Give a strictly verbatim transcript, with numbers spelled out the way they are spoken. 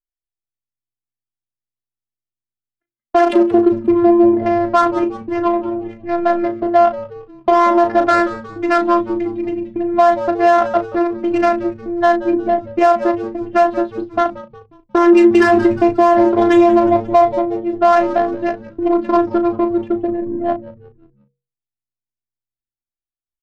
Ben çok çok istimlerin e, bazı isimler olduğunu düşünüyorum. Ben mesela o ana kadar biraz olsun bilgi birikimim varsa veya aklımı bilgilendiği isimler değil de bir arkadaşım güzel çalışmışsam son gün birazcık tekrar edip onun yerine unutmazsanız bir daha iyi bence. Motivasyonu konusu çok önemli.